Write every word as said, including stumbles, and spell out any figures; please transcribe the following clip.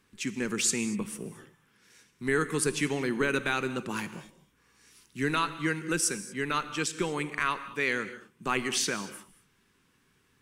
that you've never seen before. Miracles that you've only read about in the Bible. You're not, you're, listen, you're not just going out there by yourself.